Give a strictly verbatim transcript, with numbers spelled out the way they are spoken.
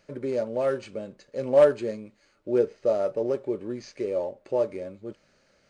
to be enlargement, enlarging with uh, the Liquid Rescale plugin, which